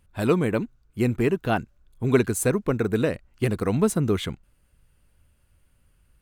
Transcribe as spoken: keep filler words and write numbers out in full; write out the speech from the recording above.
Hello madam, என் பேரு கான். உங்களுக்கு serve பண்றதுல எனக்கு ரொம்ப சந்தோஷம்.